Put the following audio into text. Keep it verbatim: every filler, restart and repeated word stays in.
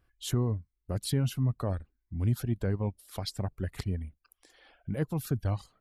So, wat sê ons vir mekaar? Moenie vir die duiwel vasdra plek gee nie. En ek wil vandag